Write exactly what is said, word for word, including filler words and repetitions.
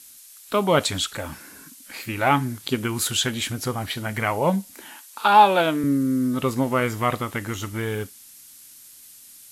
To była ciężka chwila, kiedy usłyszeliśmy, co nam się nagrało, ale rozmowa jest warta tego, żeby